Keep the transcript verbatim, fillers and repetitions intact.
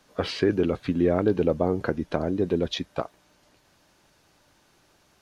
Ha sede la filiale della Banca d'Italia della città.